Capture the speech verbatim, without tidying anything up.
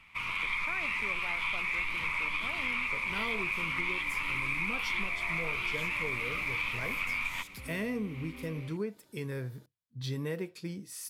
Put courage to a wildflower directly into a flame. But now we can do it in a much, much more gentle way with light. And we can do it in a genetically